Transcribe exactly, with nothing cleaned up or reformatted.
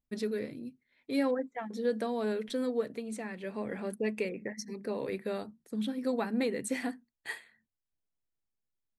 这个原因。因为我想，就是等我真的稳定下来之后，然后再给一个小狗一个怎么说一个完美的家。